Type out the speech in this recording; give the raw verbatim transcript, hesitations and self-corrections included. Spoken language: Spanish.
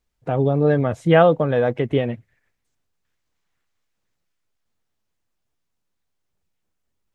Está jugando demasiado con la edad que tiene.